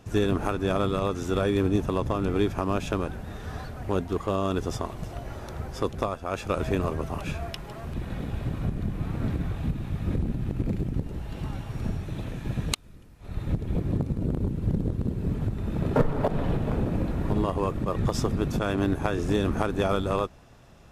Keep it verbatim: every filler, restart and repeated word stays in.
المحردة على الأراضي الزراعية بمدينة اللطام بريف حماة الشمالي، والدخان يتصاعد. ستة عشر عشرة ألفين وأربعة عشر. الله أكبر، قصف مدفعي من حاجزين محردة على الأراضي.